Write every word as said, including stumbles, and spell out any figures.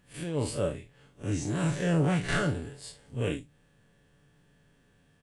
Phil say, but he's not a fan of white condiments, but he